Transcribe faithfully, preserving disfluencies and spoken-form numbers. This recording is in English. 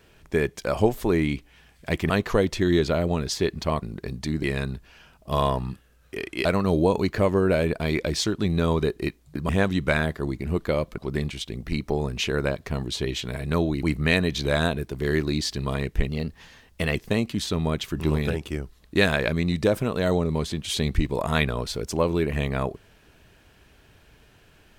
that uh, hopefully I can, my criteria is I want to sit and talk and, and do the end. Um, I don't know what we covered. I, I, I certainly know that it, it might have you back, or we can hook up with interesting people and share that conversation. I know we, we've managed that at the very least, in my opinion. And I thank you so much for doing well, thank it. Thank you. Yeah, I mean, you definitely are one of the most interesting people I know, so it's lovely to hang out with.